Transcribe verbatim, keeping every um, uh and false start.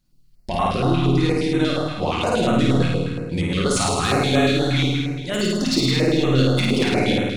പാത്രങ്ങൾ പൂർത്തിയാക്കിയതിന് വളരെ നന്ദിയുണ്ട്. നിങ്ങളുടെ സഹായമില്ലായിരുന്നെങ്കിൽ ഞാൻ എന്ത് ചെയ്യാതിരുന്നത് എനിക്കറിയില്ല.